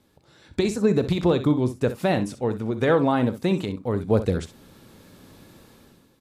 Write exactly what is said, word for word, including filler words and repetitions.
Basically, the people at Google's defense or the, their line of thinking or what they're